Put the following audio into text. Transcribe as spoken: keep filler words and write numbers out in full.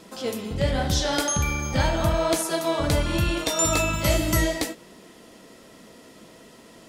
که می درخشد در آسمان ایمان.